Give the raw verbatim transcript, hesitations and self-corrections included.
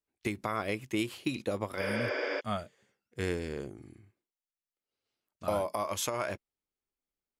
Det er bare ikke, det er ikke helt op at rende. Nej. Øh, Nej. Og, og, og så er